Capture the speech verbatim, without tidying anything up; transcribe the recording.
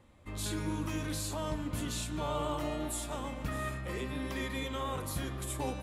Çıldırsam, pişman olsam, ellerin artık çok